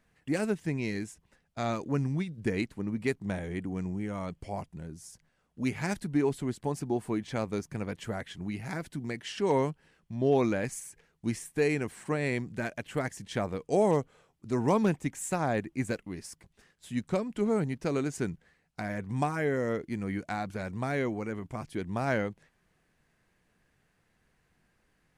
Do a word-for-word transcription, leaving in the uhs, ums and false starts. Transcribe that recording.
The other thing is, uh, when we date, when we get married, when we are partners, we have to be also responsible for each other's kind of attraction. We have to make sure, more or less, we stay in a frame that attracts each other, or the romantic side is at risk. So you come to her and you tell her, listen, I admire, you know, your abs, I admire whatever parts you admire.